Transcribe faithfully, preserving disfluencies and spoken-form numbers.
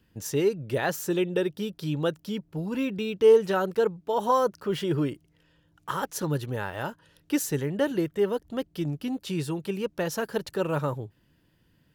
से gas cylinder की कीमत की पूरी डीटेल जानकर बहुत खुशी हुई। आज समझ में आया कि सिलेंडर लेते वक्त मैं किन किन चीज़ों के लिए पैसा खर्च कर रहा हूँ।